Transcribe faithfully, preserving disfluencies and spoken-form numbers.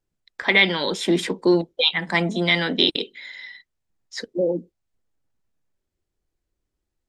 からの就職みたいな感じなので、それを、